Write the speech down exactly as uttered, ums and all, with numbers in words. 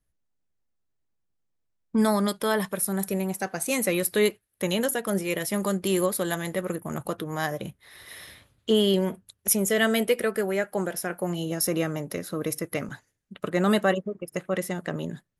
No, no todas las personas tienen esta paciencia. Yo estoy teniendo esta consideración contigo solamente porque conozco a tu madre. Y sinceramente creo que voy a conversar con ella seriamente sobre este tema, porque no me parece que estés por ese camino.